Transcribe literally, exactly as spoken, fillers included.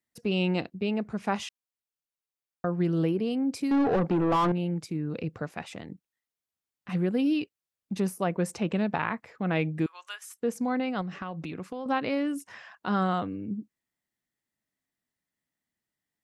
being being a professional or relating to or belonging to a profession. I really just like was taken aback when I Googled this this morning on how beautiful that is. Um,